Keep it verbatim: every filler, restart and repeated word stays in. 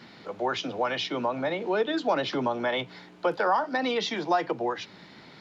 abortion is one issue among many. Well, it is one issue among many, but there aren't many issues like abortion.